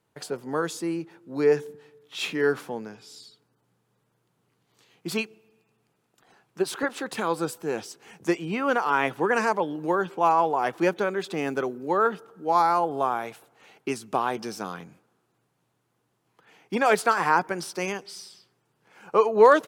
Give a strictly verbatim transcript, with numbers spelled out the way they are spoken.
acts of mercy with cheerfulness. You see, the Scripture tells us this, that you and I, if we're going to have a worthwhile life, we have to understand that a worthwhile life is by design. You know, it's not happenstance. A worthwhile